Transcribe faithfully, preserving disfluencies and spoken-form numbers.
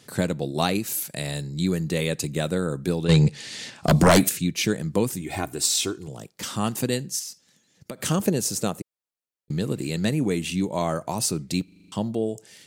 incredible life, and you and Dea together are building a bright future, and both of you have this certain like confidence. But confidence is not the humility. In many ways, you are also deep humble.